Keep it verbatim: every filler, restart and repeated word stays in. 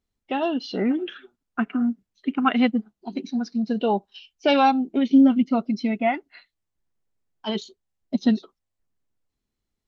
go soon. I can I think I might hear the I think someone's coming to the door. So um it was lovely talking to you again. And it's it's an